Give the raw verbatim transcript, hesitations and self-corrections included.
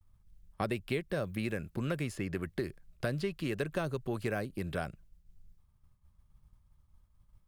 அதைக் கேட்ட அவ்வீரன் புன்னகை செய்துவிட்டு, தஞ்சைக்கு எதற்காகப் போகிறாய் என்றான்.